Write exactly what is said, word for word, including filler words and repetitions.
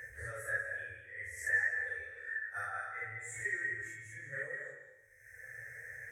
does that mean exactly? Uh, and Stu, did you know